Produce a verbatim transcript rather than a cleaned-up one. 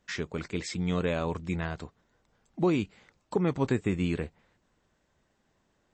quel che il Signore ha ordinato. Voi come potete dire: